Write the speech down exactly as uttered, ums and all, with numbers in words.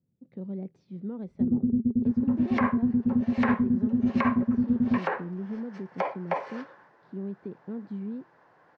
que relativement récemment. Est-ce que tu as remarqué des exemples pratiques de nouveaux modes de consommation qui ont été induits